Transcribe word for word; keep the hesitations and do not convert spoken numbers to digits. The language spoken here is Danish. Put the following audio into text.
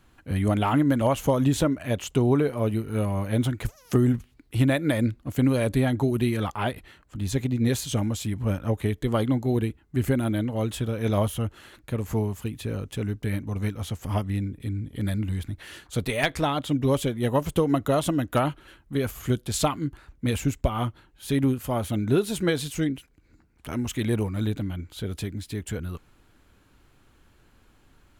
øh, Johan Lange, men også for ligesom at Ståle og, og Anton kan føle hinanden an og finde ud af, at det er en god idé eller ej. Fordi så kan de næste sommer sige, okay, det var ikke nogen god idé, vi finder en anden rolle til dig, eller også så kan du få fri til at, til at løbe det hen, hvor du vil, og så har vi en, en, en anden løsning. Så det er klart, som du også sagde, jeg kan godt forstå, at man gør, som man gør, ved at flytte det sammen, men jeg synes bare, set ud fra sådan ledelsesmæssigt syn, der er måske lidt underligt, at man sætter teknisk direktør ned.